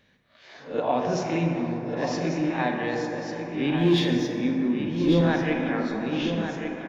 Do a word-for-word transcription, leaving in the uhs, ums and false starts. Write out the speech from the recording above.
Uh, authors claim to specifically address specific variations due to geometric transformations